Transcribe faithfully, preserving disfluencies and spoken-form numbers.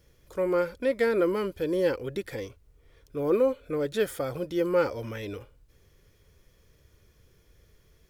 Kroma ne Ghana mampani a odi kan, na ɔno na ɔgye fa ahodie ma ɔman no.